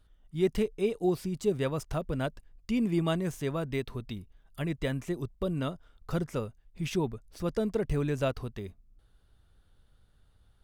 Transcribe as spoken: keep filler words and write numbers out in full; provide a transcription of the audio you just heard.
येथे एओसीचे व्यवस्थापनात तीन विमाने सेवा देत होती आणि त्यांचे उत्पन्न, खर्च, हिशोब स्वतंत्र ठेवले जात होते.